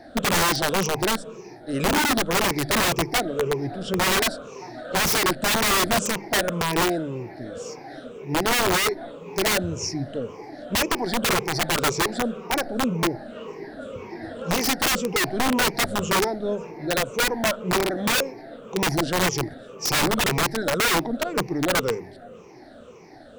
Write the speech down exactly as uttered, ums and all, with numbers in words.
otra de esas dos o tres, el único problema que estamos detectando de lo que tú señalas es el tema de usos permanentes, no de tránsito. noventa por ciento de los pasaportes se usan para turismo. Y ese tránsito de turismo está funcionando de la forma normal como funcionó siempre. Salvo que lo muestren algo lo contrario, pero no lo tenemos.